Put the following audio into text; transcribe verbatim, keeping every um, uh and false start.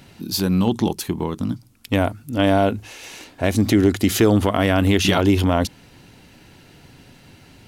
zijn noodlot geworden. Hè? Ja, nou ja, hij heeft natuurlijk die film voor Ayaan Hirsi ja. Ali gemaakt.